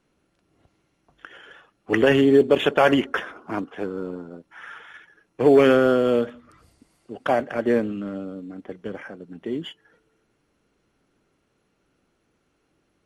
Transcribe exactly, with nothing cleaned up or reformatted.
والله برشا تعليق. هو وقع الإعلان معناتها البارح على النتائج،